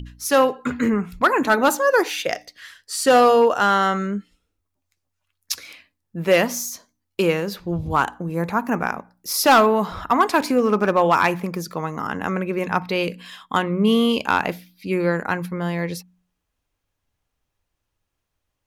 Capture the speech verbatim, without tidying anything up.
So we're going to talk about some other shit. So um, this is what we are talking about. So I want to talk to you a little bit about what I think is going on. I'm going to give you an update on me. Uh, if you're unfamiliar, just